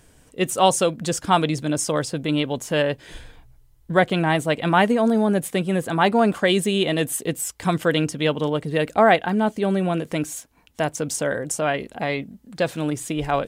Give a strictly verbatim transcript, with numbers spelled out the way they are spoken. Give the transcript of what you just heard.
It's also just comedy's been a source of being able to recognize, like, am I the only one that's thinking this? Am I going crazy? And it's it's comforting to be able to look and be like, all right, I'm not the only one that thinks that's absurd. So I, I definitely see how it